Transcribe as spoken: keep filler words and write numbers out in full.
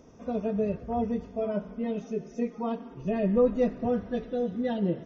To, żeby tworzyć po raz pierwszy przykład, że ludzie w Polsce chcą zmiany.